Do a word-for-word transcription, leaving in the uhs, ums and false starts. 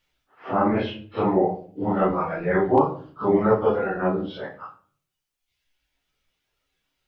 Fa més temor una mala llegua que una pedregada en sec.